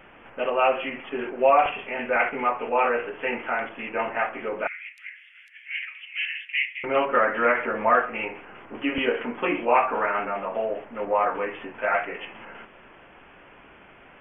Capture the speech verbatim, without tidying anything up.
that allows you to wash and vacuum up the water at the same time so you don't have to go back. Milk, our Director of Marketing, will give you a complete walk around on the whole No Water Wasted package.